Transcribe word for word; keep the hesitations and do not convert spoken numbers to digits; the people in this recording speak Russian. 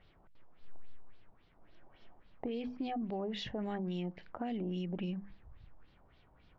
песня больше монет колибри